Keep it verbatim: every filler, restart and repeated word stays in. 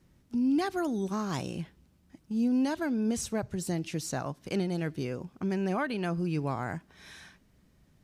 never lie. You never misrepresent yourself in an interview. I mean, they already know who you are.